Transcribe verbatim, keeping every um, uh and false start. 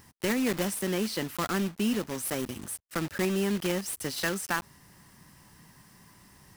They're your destination for unbeatable savings, from premium gifts to showstop.